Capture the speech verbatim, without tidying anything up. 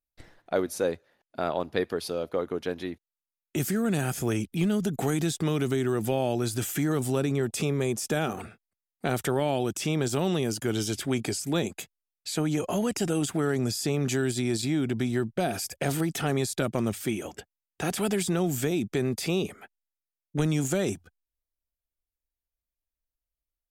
I would say, uh, on paper. So I've got to go Genji. If you're an athlete, you know the greatest motivator of all is the fear of letting your teammates down. After all, a team is only as good as its weakest link. So you owe it to those wearing the same jersey as you to be your best every time you step on the field. That's why there's no vape in team. When you vape,